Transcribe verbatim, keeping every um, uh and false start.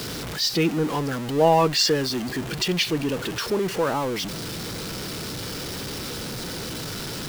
A statement on their blog says that you could potentially get up to twenty-four hours